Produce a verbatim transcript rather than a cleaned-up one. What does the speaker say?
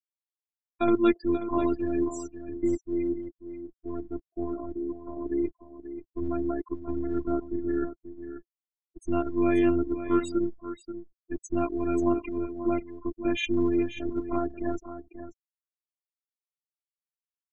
I would like to apologize for the poor audio quality from my microphone you're about to hear. It's not who I am as a person. person. It's not what I want to reflect professionally as a podcast.